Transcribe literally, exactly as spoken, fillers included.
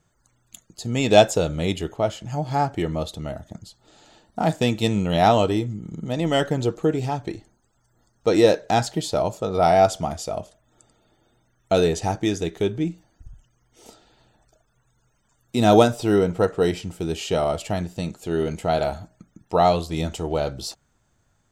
To me, that's a major question. How happy are most Americans? I think in reality, many Americans are pretty happy. But yet, ask yourself, as I ask myself, are they as happy as they could be? You know, I went through in preparation for this show, I was trying to think through and try to browse the interwebs.